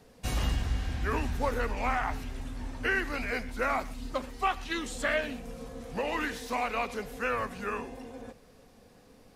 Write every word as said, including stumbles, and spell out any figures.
You put him last, even in death. The fuck you say? Modi saw us in fear of you.